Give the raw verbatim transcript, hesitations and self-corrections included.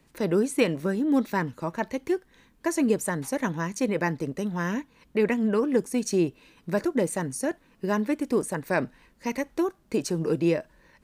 Phải đối diện với muôn vàn khó khăn thách thức, các doanh nghiệp sản xuất hàng hóa trên địa bàn tỉnh Thanh Hóa đều đang nỗ lực duy trì và thúc đẩy sản xuất gắn với tiêu thụ sản phẩm, khai thác tốt thị trường nội địa.